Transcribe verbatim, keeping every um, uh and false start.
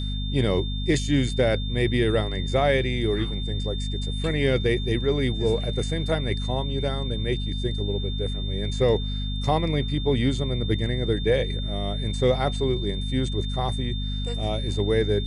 you know, issues that may be around anxiety or even things like schizophrenia, they, they really will, at the same time they calm you down, they make you think a little bit differently. And so commonly people use them in the beginning of their day. Uh, and so absolutely, infused with coffee uh, is a way that